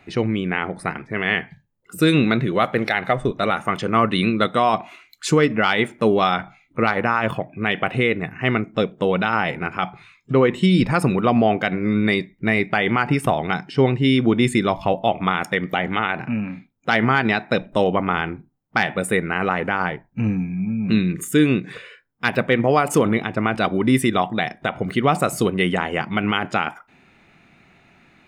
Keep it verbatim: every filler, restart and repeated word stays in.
ช่วงมีนาหกสิบสามใช่ไหมซึ่งมันถือว่าเป็นการเข้าสู่ตลาด functional drink แล้วก็ช่วย drive ตัวรายได้ของในประเทศเนี่ยให้มันเติบโตได้นะครับโดยที่ถ้าสมมุติเรามองกันในในไตรมาสที่สองอ่ะช่วงที่ Woody Seedlock เขาออกมาเต็มไตรมาสอ่ะไตรมาสเนี้ยเติบโตประมาณ แปดเปอร์เซ็นต์ นะรายได้อืมอืมซึ่งอาจจะเป็นเพราะว่าส่วนหนึ่งอาจจะมาจาก Woody Seedlock แหละแต่ผมคิดว่าสัดส่วนใหญ่ๆอ่ะมันมาจาก